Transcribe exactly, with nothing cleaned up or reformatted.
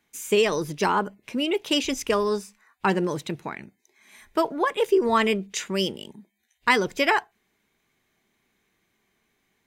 sales job, communication skills are the most important. But what if you wanted training? I looked it up.